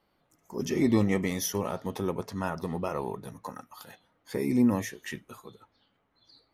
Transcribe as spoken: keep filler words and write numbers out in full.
کجای دنیا به این سرعت مطالبات مردم رو برآورده میکنن آخه؟ خیلی ناشکرید به خدا.